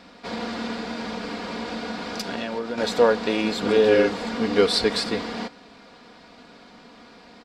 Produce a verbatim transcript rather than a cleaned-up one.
And we're going to start these with... We can go sixty.